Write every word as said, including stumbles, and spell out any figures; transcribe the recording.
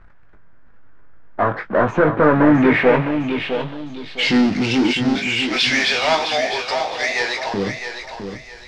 Un certain nombre de fois. Je, je, je, je, je suis rarement autant régalé qu'en ouais.